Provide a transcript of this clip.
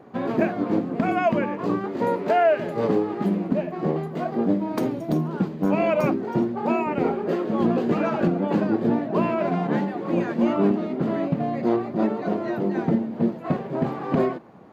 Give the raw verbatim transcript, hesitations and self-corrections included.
Come on with it. Hey. Hey. Harder. Harder. Harder.